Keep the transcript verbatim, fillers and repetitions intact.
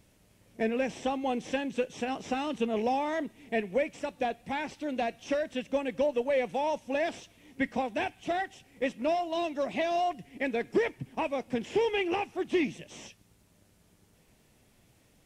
And unless someone sends it, sounds an alarm and wakes up that pastor and that church, is going to go the way of all flesh, because that church is no longer held in the grip of a consuming love for Jesus.